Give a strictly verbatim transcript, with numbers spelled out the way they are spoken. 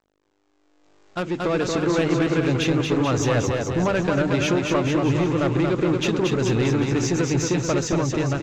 A vitória sobre o R B Bragantino por um a zero. O Maracanã deixou o Flamengo vivo na briga pelo título brasileiro e precisa vencer para se manter na